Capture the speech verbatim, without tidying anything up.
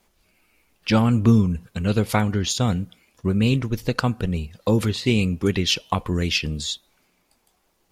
John Boon, another founder's son, remained with the company overseeing British operations.